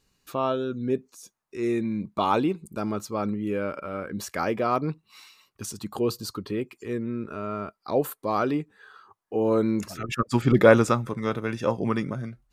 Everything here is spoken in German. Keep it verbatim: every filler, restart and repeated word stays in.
Fall mit in Bali. Damals waren wir äh, im Sky Garden. Das ist die größte Diskothek in, äh, auf Bali. Und da habe ich schon so viele geile Sachen von gehört, da will ich auch unbedingt mal hin.